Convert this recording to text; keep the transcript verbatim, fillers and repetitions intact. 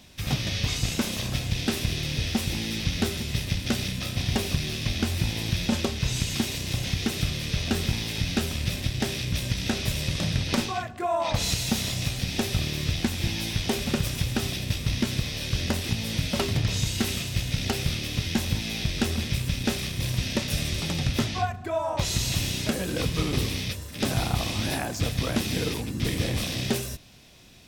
The moon now has a brand new meaning.